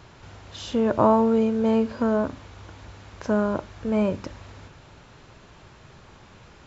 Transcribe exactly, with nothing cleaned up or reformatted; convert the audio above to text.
She always makes the maid.